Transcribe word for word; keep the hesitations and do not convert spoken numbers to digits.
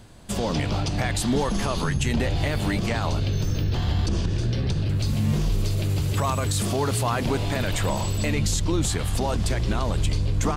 Formula packs more coverage into every gallon. Products fortified with Penetrol and exclusive flood technology.